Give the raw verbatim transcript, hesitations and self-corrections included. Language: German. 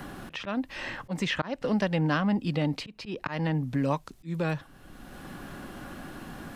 Deutschland. Und sie schreibt unter dem Namen Identity einen Blog über